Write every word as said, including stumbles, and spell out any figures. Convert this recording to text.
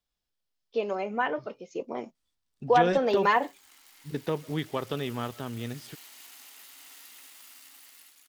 que no es malo porque sí es bueno. Cuarto, de Neymar. Top, de top, uy, cuarto Neymar también es...